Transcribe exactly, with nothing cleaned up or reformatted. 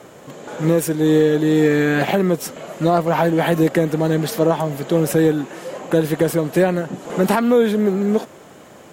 الناس اللي اللي حلمت، نعرف الحاجه الوحيده اللي كانت معناها باش تفرحهم في تونس هي الكاليفيكاسيون تاعنا. ما نتحملوش